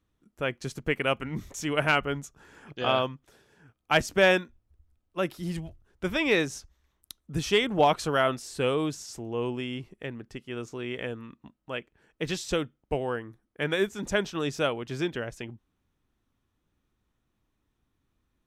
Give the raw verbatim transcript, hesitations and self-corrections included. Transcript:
like just to pick it up and see what happens. Yeah. Um, I spent like he's the thing is, the Shade walks around so slowly and meticulously, and like it's just so boring, and it's intentionally so, which is interesting.